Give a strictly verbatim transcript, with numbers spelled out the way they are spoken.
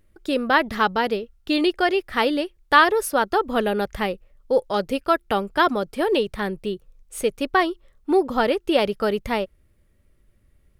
କିମ୍ବା ଢାବାରେ କିଣିକରି ଖାଇଲେ ତା'ର ସ୍ୱାଦ ଭଲ ନଥାଏ ଓ ଅଧିକ ଟଙ୍କା ମଧ୍ୟ ନେଇଥାନ୍ତି, ସେଥିପାଇଁ ମୁଁ ଘରେ ତିଆରି କରିଥାଏ ।